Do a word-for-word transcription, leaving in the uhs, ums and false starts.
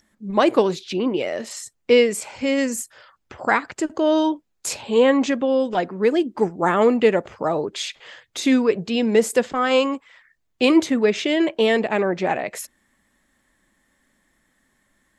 Michael's genius is his practical, tangible, like really grounded approach to demystifying intuition and energetics.